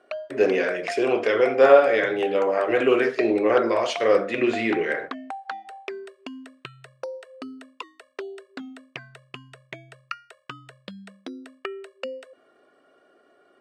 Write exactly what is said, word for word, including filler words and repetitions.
جدًا يعني الفيلم والتعبان ده يعني لو هاعمل له rating من واحد لعشرة هادّي له زيرو يعني.